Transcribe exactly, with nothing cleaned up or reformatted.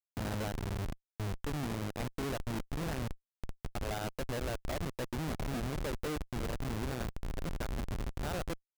là cái nguồn ăn cư là nhiều thứ này, hoặc là có thể là có một cái điểm nhỏ mà muốn đầu tư thì anh nghĩ là khá là